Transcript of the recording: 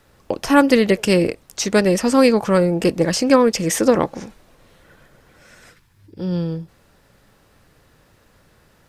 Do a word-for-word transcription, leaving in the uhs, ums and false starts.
어, 사람들이 이렇게 주변에 서성이고 그러는 게 내가 신경을 되게 쓰더라고. 음,